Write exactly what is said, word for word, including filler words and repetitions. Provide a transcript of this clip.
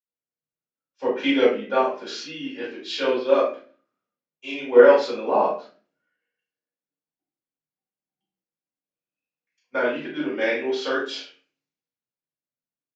for P W Doc to see if it shows up anywhere else in the logs. Now you can do the manual search